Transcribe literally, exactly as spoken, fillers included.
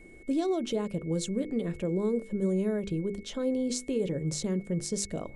The Yellow Jacket was written after long familiarity with the Chinese theater in San Francisco.